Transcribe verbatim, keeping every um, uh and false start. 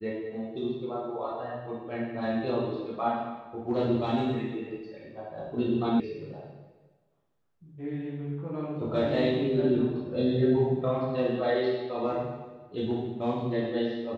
देखते हैं, फिर उसके बाद वो आता है कोट पैंट पहन के, और उसके बाद वो पूरा दुकान ही तरीके से चल जाता है, पूरी दुकान कैसे हो जाती है। जी जी बिल्कुल, और तो उसका कहता है ये कि भी है जो। ये बुक डोंट जज बाय इट्स कवर, ये बुक डोंट जज बाय इट्स